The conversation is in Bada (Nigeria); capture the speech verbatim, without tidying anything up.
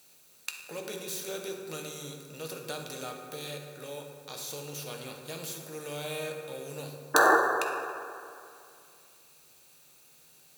Klo penisua be kulani Notre Dame de la Paix lo asono soignon yam suklo loe o uno.